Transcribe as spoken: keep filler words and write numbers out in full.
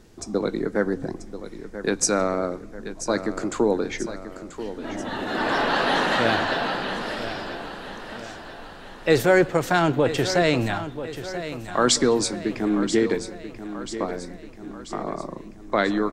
Ability of everything. It's uh, it's like a control issue. It's like a control issue. Yeah. It's very profound what you're saying now. What you're saying now. Our skills have become negated by uh, by your